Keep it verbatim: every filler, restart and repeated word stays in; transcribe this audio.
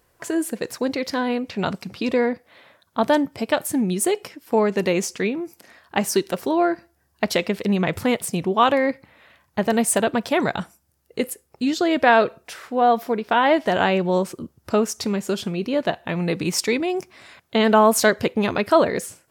If it's wintertime, turn on the computer. I'll then pick out some music for the day's stream. I sweep the floor. I check if any of my plants need water. And then I set up my camera. It's usually about twelve forty-five that I will post to my social media that I'm going to be streaming. And I'll start picking out my colors.